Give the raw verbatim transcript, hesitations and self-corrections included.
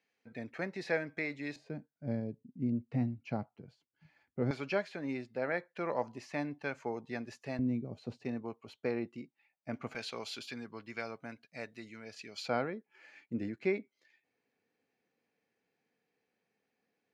Then twenty-seven pages uh, in ten chapters. Professor Jackson is director of the Center for the Understanding of Sustainable Prosperity and professor of sustainable development at the University of Surrey in the U K.